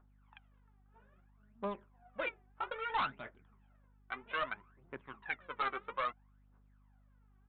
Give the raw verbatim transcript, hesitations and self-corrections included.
Well, wait, how come you're not infected? I'm German. It protects the virus about...